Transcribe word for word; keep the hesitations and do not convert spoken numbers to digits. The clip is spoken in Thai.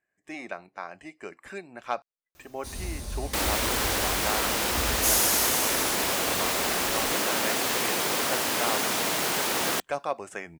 ที่ต่างๆที่เกิดขึ้นนะครับทิโมธีชุบครับเก้าสิบเก้า เก้าสิบเก้าเปอร์เซ็นต์